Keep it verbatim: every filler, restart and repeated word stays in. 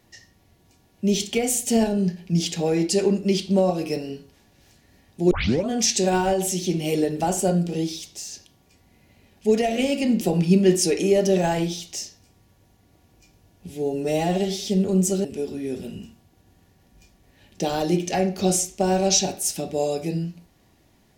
Nicht gestern, nicht heute und nicht morgen, wo der Sonnenstrahl sich in hellen Wassern bricht, wo der Regen vom Himmel zur Erde reicht, wo Märchen unsere berühren. Da liegt ein kostbarer Schatz verborgen,